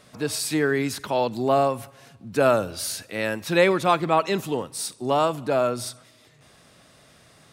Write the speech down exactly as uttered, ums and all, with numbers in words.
this series called Love Does. And today we're talking about influence. Love does